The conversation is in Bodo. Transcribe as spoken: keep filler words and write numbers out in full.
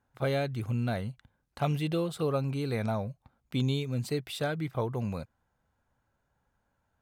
भाया दिहुननाय थामजिद' चौरंगी लेनआव बिनि मोनसे फिसा बिफाव दंमोन।